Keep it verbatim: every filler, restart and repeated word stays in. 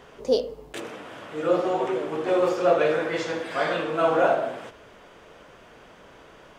थे. ఈరోజు ఉద్యోగస్తుల బైఫర్కేషన్ ఫైనల్ ఉన్నా కూడా